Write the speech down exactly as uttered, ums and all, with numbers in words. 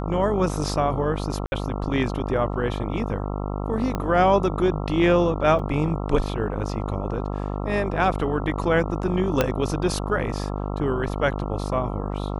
Nor was the Sawhorse especially pleased with the operation either, for he growled a good deal about being butchered, as he called it, and afterward declared that the new leg was a disgrace to a respectable Sawhorse.